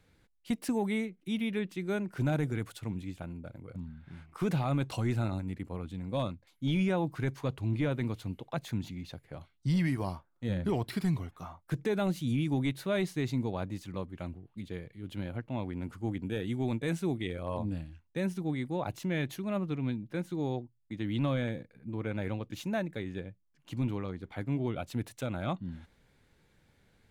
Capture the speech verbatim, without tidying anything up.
히트곡이 일 위를 찍은 그날의 그래프처럼 움직이지 않는다는 거예요. 음, 음. 그 다음에 더 이상한 일이 벌어지는 건 이 위하고 그래프가 동기화된 것처럼 똑같이 움직이기 시작해요. 이 위와? 예. 이게 어떻게 된 걸까? 그때 당시 이 위 곡이 트와이스의 신곡 What is Love이라는 곡, 이제 요즘에 활동하고 있는 그 곡인데 이 곡은 댄스곡이에요. 네. 댄스곡이고 아침에 출근하면서 들으면 댄스곡 이제 위너의 노래나 이런 것들 신나니까 이제 기분 좋으려고 이제 밝은 곡을 아침에 듣잖아요. 음.